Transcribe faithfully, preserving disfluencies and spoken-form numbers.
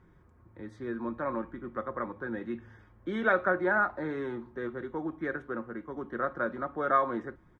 eh, si desmontan o no el pico y placa para motos de Medellín. Y la alcaldía eh, de Federico Gutiérrez, bueno, Federico Gutiérrez a través de un apoderado me dice